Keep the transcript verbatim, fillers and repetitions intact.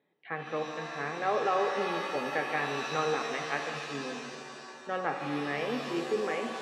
ทานครบนะคะ แล้ว แล้วมีผลกับการนอนหลับไหมคะกลางคืน นอนหลับดีไหม ดีขึ้นไหม?